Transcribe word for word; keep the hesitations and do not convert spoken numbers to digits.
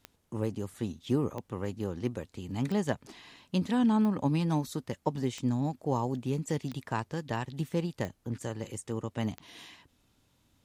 Radio Free Europe, Radio Liberty în engleză, intră în anul o mie nouă sute optzeci și nouă cu o audiență ridicată, dar diferită în țările est-europene.